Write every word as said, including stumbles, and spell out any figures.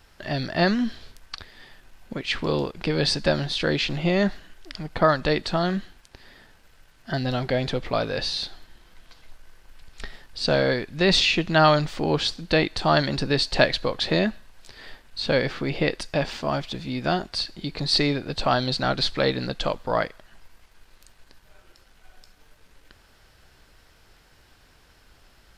M M, which will give us a demonstration here, the current date time, and then I'm going to apply this. So this should now enforce the date time into this text box here. So if we hit F five to view that, you can see that the time is now displayed in the top right.